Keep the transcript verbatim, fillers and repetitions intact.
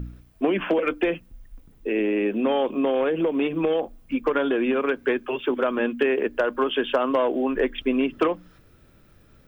muy fuerte, eh, no, no es lo mismo, y con el debido respeto, seguramente estar procesando a un exministro